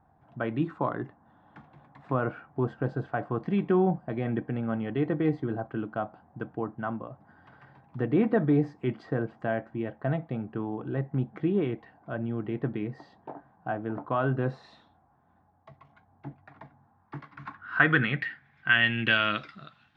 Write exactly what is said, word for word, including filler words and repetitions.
by default for Postgres is five four three two. Again, depending on your database, you will have to look up the port number. The database itself that we are connecting to, let me create a new database. I will call this Hibernate, and uh,